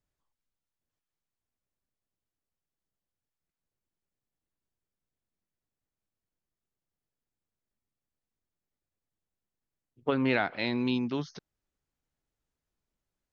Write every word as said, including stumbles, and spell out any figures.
Pues mira, en mi industria